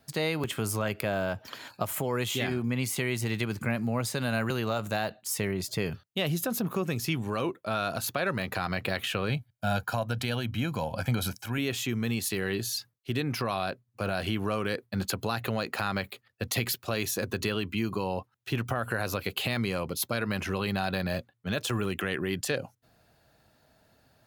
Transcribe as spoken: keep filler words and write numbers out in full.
Day, which was like a a four issue yeah. miniseries that he did with Grant Morrison, and I really love that series too. Yeah, he's done some cool things. He wrote uh, a Spider-Man comic actually uh, called The Daily Bugle. I think it was a three issue miniseries. He didn't draw it, but uh, he wrote it, and it's a black and white comic that takes place at the Daily Bugle. Peter Parker has like a cameo, but Spider-Man's really not in it. I mean, that's a really great read too.